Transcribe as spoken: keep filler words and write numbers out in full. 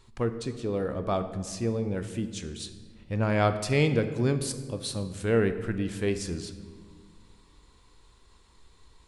particular about concealing their features, and I obtained a glimpse of some very pretty faces.